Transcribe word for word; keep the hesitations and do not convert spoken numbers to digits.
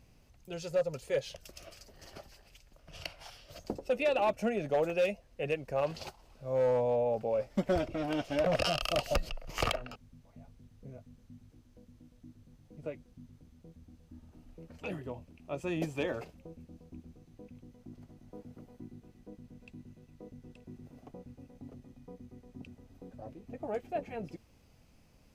there's just not that much fish. So if you had the opportunity to go today and didn't come, oh boy. Oh yeah, look at that. He's like, there we go. I say he's there. Crappie? They go right for that transducer.